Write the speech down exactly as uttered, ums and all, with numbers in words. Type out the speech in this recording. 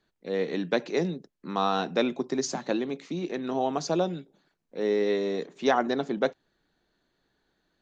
آه، الباك اند، ما ده اللي كنت لسه هكلمك فيه، ان هو مثلا آه، في عندنا في الباك